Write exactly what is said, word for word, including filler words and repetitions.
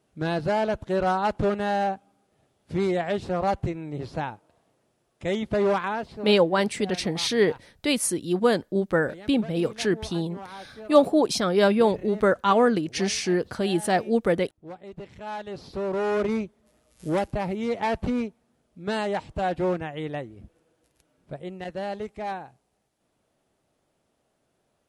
ما زالت قراءتنا في عشرة النساء كيف يعاشر 没有弯曲的城市。对此疑问 Uber 并没有置评。用户想要用 Uber Hourly 之时，可以在 Uber 的 وإدخال السرور وتهيئة ما يحتاجون إليه فإن ذلك